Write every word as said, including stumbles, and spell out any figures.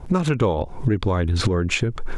"Not at all," replied his lordship.